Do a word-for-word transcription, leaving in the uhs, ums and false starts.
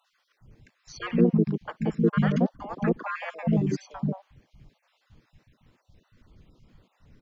Салют, а ты знаешь, кто такая Алисия?